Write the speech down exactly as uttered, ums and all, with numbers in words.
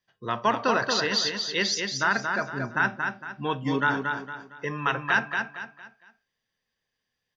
La porta d'accés és d'arc apuntat motllurat, emmarcat